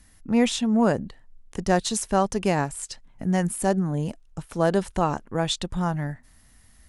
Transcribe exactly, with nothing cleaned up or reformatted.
Meerschaum would. The Duchess felt aghast, and then suddenly a flood of thought rushed upon her.